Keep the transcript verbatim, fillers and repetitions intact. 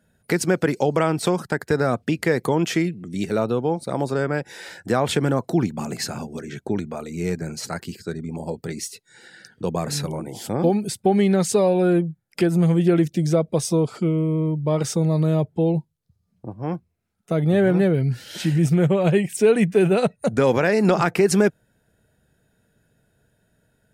Keď sme pri obrancoch, tak teda Piqué končí, výhľadovo samozrejme. Ďalšie meno Koulibaly sa hovorí, že Koulibaly je jeden z takých, ktorý by mohol prísť do Barcelony. Spom- spomína sa, ale keď sme ho videli v tých zápasoch Barcelona Neapol, uh-huh. tak neviem, uh-huh. neviem, či by sme ho aj chceli teda. Dobre, no a keď sme